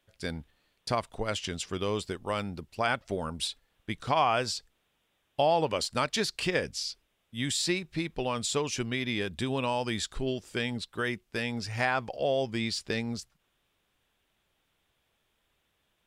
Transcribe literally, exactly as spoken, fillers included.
and tough questions for those that run the platforms, because all of us, not just kids, you see people on social media doing all these cool things, great things, have all these things.